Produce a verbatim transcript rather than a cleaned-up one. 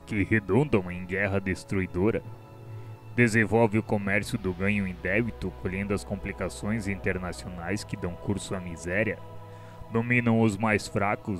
que redundam em guerra destruidora. Desenvolve o comércio do ganho em débito, colhendo as complicações internacionais que dão curso à miséria. Dominam os mais fracos,